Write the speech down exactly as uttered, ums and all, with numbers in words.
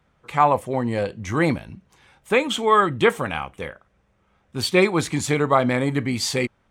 California dreaming, things were different out there. The state was considered by many to be safe